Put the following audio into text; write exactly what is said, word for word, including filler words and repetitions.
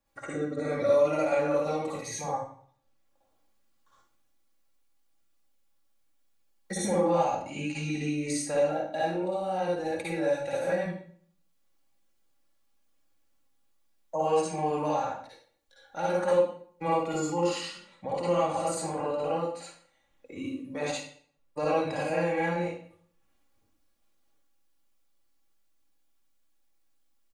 فيلم جامد أقول لك عليه والله ممكن تسمعه. اسمه الوعد، يجي لي يستلقى الوعد كده، أنت فاهم؟ هو اسمه الوعد. أركب ما بتصبرش، موتور على خاص من الرادارات. ماشي. ضرب، أنت فاهم يعني.